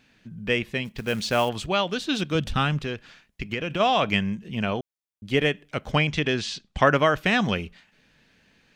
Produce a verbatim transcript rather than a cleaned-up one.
they think to themselves, well, this is a good time to, to get a dog and, you know, get it acquainted as part of our family.